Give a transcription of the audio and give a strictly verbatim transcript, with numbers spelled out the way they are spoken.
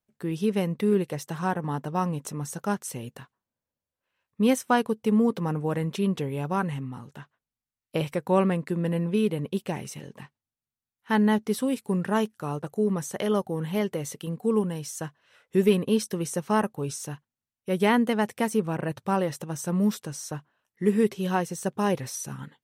näkyi hiven tyylikästä harmaata vangitsemassa katseita. Mies vaikutti muutaman vuoden Gingeria vanhemmalta, ehkä kolmenkymmenenviiden ikäiseltä. Hän näytti suihkun raikkaalta kuumassa elokuun helteessäkin kuluneissa, hyvin istuvissa farkuissa ja jäntevät käsivarret paljastavassa mustassa, lyhythihaisessa paidassaan.